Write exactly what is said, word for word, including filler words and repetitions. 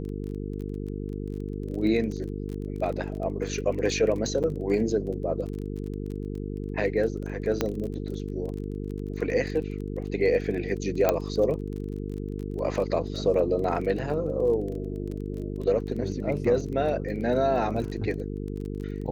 وينزل من بعدها امر امر شراء مثلا، وينزل من بعدها هكذا هكذا لمدة اسبوع. وفي الاخر رحت جاي قافل الهيدج دي على خسارة، وقفلت على الخسارة اللي انا عاملها، وضربت نفسي بالجزمة ان انا عملت كده.